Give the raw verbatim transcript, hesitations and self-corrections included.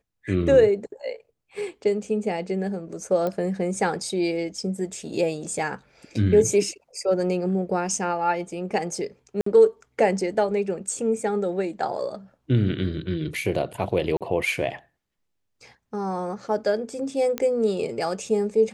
嗯。对对，真听起来真的很不错，很很想去亲自体验一下。尤嗯。其是你说的那个木瓜沙拉，已经感觉能够感觉到那种清香的味道了。嗯嗯嗯，是的，他会流口水。嗯，好的，今天跟你聊天非常。